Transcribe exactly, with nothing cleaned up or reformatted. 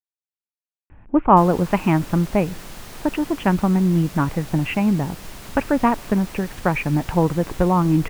Withal it was a handsome face, such as a gentleman need not have been ashamed of, but for that sinister expression that told of its belonging